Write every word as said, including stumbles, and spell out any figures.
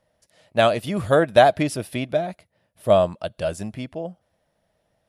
Now, if you heard that piece of feedback from a dozen people,